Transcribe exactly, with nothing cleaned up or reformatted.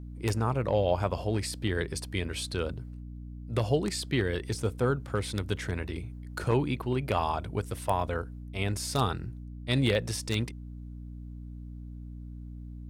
is not at all how the Holy Spirit is to be understood. The Holy Spirit is the third person of the Trinity, co-equally God with the Father and Son, and yet distinct